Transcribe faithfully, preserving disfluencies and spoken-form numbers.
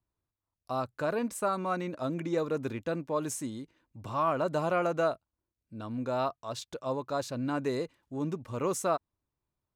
ಆ current ಸಾಮಾನಿನ್ ಅಂಗ್ಡಿಯವ್ರದ್ return policy ಭಾಳ ಧಾರಾಳದ, ನಮ್ಗ ಅಷ್ಟ್ ಅವಕಾಶ್ ಅನ್ನದೇ ಒಂದ್ ಭರೋಸಾ.